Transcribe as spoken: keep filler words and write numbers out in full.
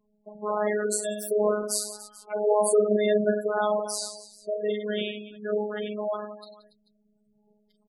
Fires and forts, I walk away in the clouds, but they rain, no rain on it.